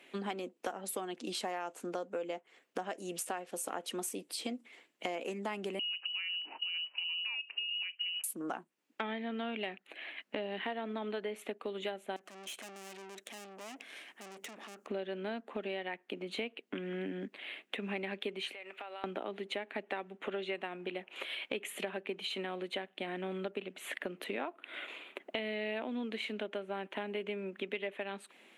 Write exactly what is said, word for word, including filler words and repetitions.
hani daha sonraki iş hayatında böyle daha iyi bir sayfası açması için e, elinden gelen aslında. Aynen öyle. Ee, her anlamda destek olacağız zaten. İşten ayrılırken de hani tüm haklarını koruyarak gidecek. Hmm, tüm hani hak edişlerini falan da alacak. Hatta bu projeden bile ekstra hak edişini alacak. Yani onda bile bir sıkıntı yok. Ee, onun dışında da zaten dediğim gibi referans